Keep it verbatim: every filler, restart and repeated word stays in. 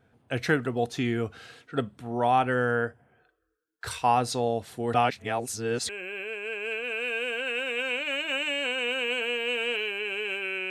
attributable to sort of broader causal force analysis.